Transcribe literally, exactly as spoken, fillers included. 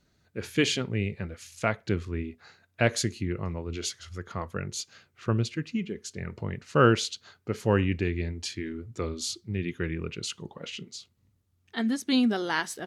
efficiently and effectively execute on the logistics of the conference from a strategic standpoint first, before you dig into those nitty-gritty logistical questions. And this being the last